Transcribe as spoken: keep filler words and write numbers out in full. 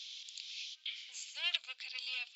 Здорово, королева.